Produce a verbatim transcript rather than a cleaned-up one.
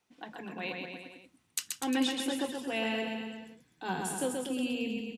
I couldn't wait. Um, and she's like a plaid, uh, silky